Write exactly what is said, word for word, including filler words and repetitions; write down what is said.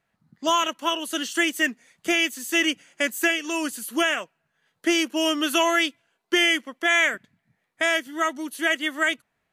A lot of puddles on the streets in Kansas City and Saint Louis as well. People in Missouri, be prepared. Have your rubber boots ready, Frank.